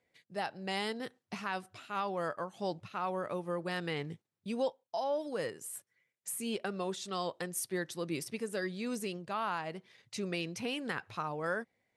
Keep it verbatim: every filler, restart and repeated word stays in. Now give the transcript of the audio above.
that men have power or hold power over women, you will always see emotional and spiritual abuse because they're using God to maintain that power.